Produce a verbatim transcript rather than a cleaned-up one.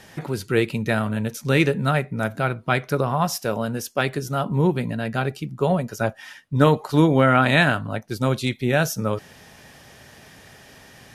bike was breaking down and it's late at night and I've got to bike to the hostel and this bike is not moving and I got to keep going because I have no clue where I am. Like there's no G P S in those.